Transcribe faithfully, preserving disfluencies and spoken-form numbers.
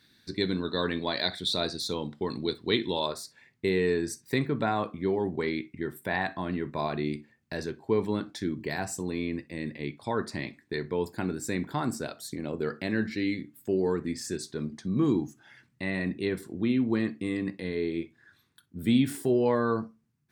given regarding why exercise is so important with weight loss is think about your weight, your fat on your body as equivalent to gasoline in a car tank. They're both kind of the same concepts. You know, they're energy for the system to move. And if we went in a V four